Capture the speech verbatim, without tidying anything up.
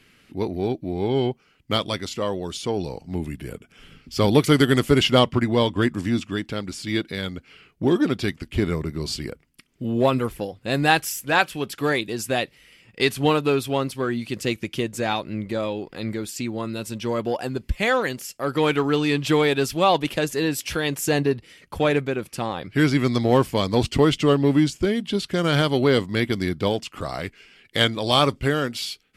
Whoa, whoa, whoa. Not like a Star Wars Solo movie did. So it looks like they're going to finish it out pretty well. Great reviews, great time to see it, and we're going to take the kiddo to go see it. Wonderful. And that's that's what's great, is that it's one of those ones where you can take the kids out and go and go see one that's enjoyable, and the parents are going to really enjoy it as well because it has transcended quite a bit of time. Here's even the more fun. Those Toy Story movies, they just kind of have a way of making the adults cry, and a lot of parents